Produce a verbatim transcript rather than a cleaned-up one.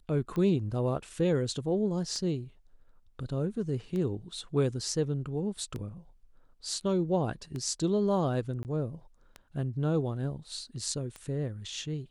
O Queen, thou art fairest of all I see, but over the hills where the seven dwarfs dwell, Snow White is still alive and well, and no one else is so fair as she.